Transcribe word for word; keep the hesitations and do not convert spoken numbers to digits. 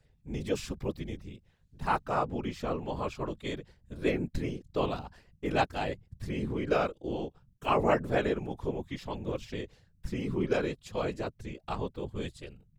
নিজস্ব প্রতিনিধি। ঢাকা বরিশাল মহাসড়কের রেন্ট্রি তলা এলাকায় থ্রি হুইলার ও কাভার্ড ভ্যানের মুখোমুখি সংঘর্ষে থ্রি হুইলারের ছয় যাত্রী আহত হয়েছেন।